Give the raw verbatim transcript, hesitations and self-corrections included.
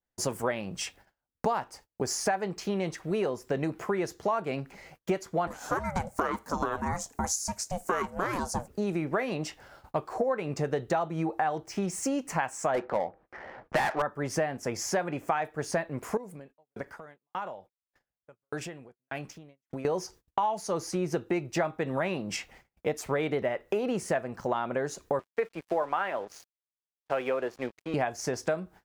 of range. But with seventeen inch wheels, the new Prius plug-in gets one hundred five kilometers or sixty-five miles of E V range according to the W L T C test cycle. That represents a seventy-five percent improvement over the current model. The version with nineteen inch wheels also sees a big jump in range. It's rated at eighty-seven kilometers or fifty-four miles. Toyota's new P HEV system